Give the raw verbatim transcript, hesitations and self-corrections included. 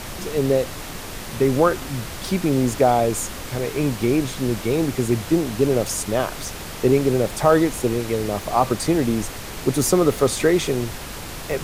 in that they weren't keeping these guys kind of engaged in the game because they didn't get enough snaps. They didn't get enough targets. They didn't get enough opportunities, which was some of the frustration.